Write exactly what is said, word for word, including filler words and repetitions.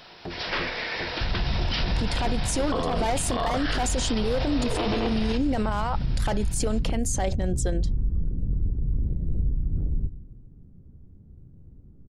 Die Tradition unterweist in allen klassischen Lehren, die für die Nyingma-Tradition kennzeichnend sind.